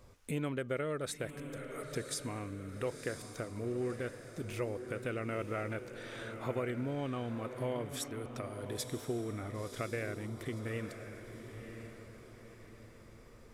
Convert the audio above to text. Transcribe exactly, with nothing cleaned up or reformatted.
Inom de berörda släkterna tycks man dock efter mordet, dråpet eller nödvärnet ha varit måna om att avsluta diskussioner och tradering kring det inträffade.